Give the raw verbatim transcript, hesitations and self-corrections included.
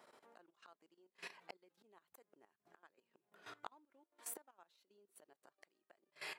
المحاضرين الذين اعتدنا عليهم. عمره سبعة وعشرين سنة تقريبا،